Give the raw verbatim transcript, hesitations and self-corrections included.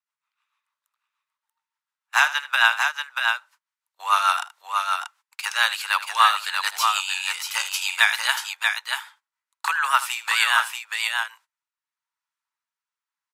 هذا الباب هذا الباب و وكذلك الأبواب التي تأتي بعده بعده كلها في بيان في بيان